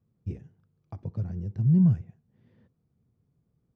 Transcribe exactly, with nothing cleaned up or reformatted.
є, а покарання там немає.